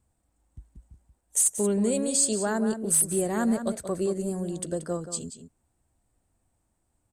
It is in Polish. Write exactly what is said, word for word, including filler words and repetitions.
Wspólnymi siłami uzbieramy odpowiednią liczbę godzin.